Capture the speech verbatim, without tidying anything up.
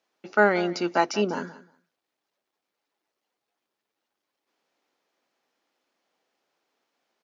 referring to Fatima.